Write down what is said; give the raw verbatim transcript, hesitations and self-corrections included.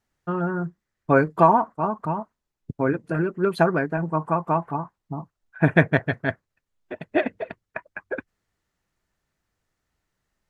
Ờ, hồi có có có hồi lớp lớp lớp sáu lớp bảy tám có có có có có.